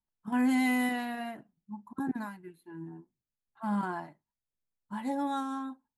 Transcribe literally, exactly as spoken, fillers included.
あれ、わかんないですね。はい。あれは